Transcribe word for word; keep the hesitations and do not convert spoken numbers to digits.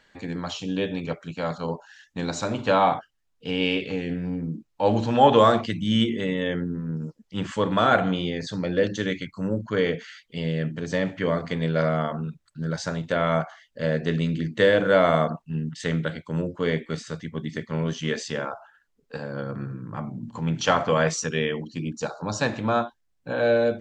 anche del machine learning applicato nella sanità e ehm, ho avuto modo anche di ehm, informarmi, insomma, e leggere che comunque, eh, per esempio, anche nella, nella sanità eh, dell'Inghilterra, mh, sembra che comunque questo tipo di tecnologia sia ehm, ha cominciato a essere utilizzato. Ma senti, ma eh,